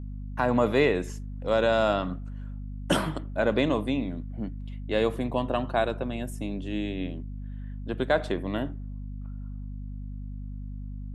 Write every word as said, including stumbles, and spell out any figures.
Aí uma vez, eu era, era bem novinho, e aí eu fui encontrar um cara também assim, de, de aplicativo, né?